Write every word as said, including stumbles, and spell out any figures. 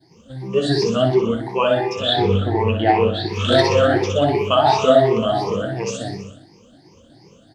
This is an underwood quiet tangle. Area twenty-five, starting my story.